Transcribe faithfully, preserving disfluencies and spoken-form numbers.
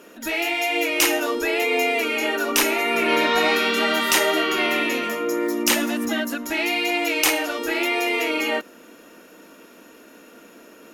It'll be, it'll be, baby, just let it be. If it's meant to be, it'll be.